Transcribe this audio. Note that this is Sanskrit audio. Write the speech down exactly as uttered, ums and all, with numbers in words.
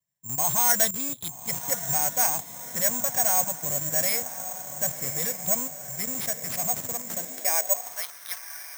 महाडजी इत्यस्य भ्राता त्र्यम्बकरामपुरन्दरे तस्य विरुद्धं विंशतिसहस्रं सङ्ख्याकं